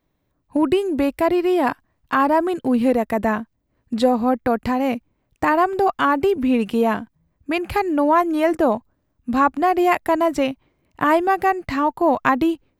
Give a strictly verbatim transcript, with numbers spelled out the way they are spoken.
ᱦᱩᱰᱤᱧ ᱵᱮᱠᱟᱨᱤ ᱨᱮᱭᱟᱜ ᱟᱨᱟᱢᱤᱧ ᱩᱭᱦᱟᱹᱨ ᱟᱠᱟᱫᱟ, ᱡᱚᱦᱚᱲ ᱴᱚᱴᱷᱟ ᱨᱮ ᱛᱟᱲᱟᱢ ᱫᱚ ᱟᱹᱰᱤ ᱵᱷᱤᱲ ᱜᱮᱭᱟ, ᱢᱮᱱᱠᱷᱟᱱ ᱱᱚᱶᱟ ᱧᱮᱞ ᱫᱚ ᱵᱷᱟᱵᱽᱱᱟ ᱨᱮᱭᱟᱜ ᱠᱟᱱᱟ ᱡᱮ ᱟᱭᱢᱟᱜᱟᱱ ᱴᱷᱟᱶ ᱠᱚ ᱟᱹᱰᱤ